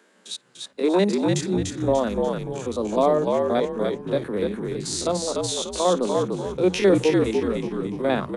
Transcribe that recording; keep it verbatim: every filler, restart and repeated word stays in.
They went into a drawing room, which was a large, bright, bright, decorated, somewhat startling, though cheerful figure in green ground.